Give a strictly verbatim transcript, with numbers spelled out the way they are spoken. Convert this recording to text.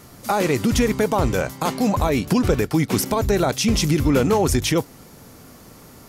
Ai reduceri pe bandă. Acum ai pulpe de pui cu spate la cinci virgulă nouăzeci și opt